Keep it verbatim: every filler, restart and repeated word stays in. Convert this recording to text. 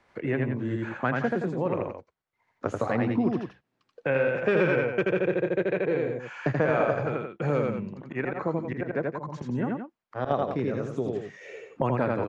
Irgendwie. Mein Chef ist im Urlaub. Das ist doch eigentlich gut. Äh, ja, äh, jeder kommt, jeder, der kommt zu mir. Ah, okay, das ist so. Und dann